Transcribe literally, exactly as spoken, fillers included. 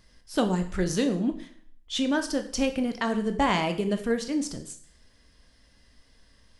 So I presume she must have taken it out of the bag in the first instance.